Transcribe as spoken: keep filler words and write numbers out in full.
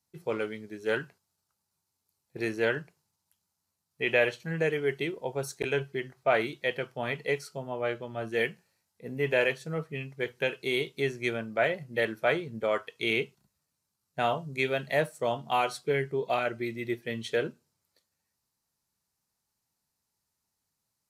the following result. Result. The directional derivative of a scalar field phi at a point x comma y comma z in the direction of unit vector A is given by del phi dot A. Now given f from r square to r be the differential.